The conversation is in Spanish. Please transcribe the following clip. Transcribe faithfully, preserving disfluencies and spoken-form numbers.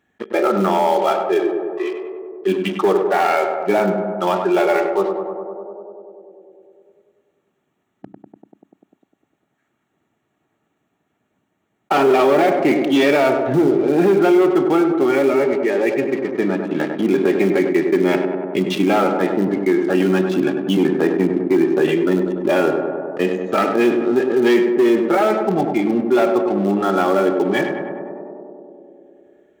pero no va a ser este, el picorta grande, no va a ser la gran cosa. A la hora que quieras, es algo que puedes comer a la hora que quieras. Hay gente que cena chilaquiles, hay gente que cena enchiladas, hay gente que desayuna chilaquiles, hay gente que desayuna enchiladas. Es, de, de, de, de entrada es como que un plato común a la hora de comer,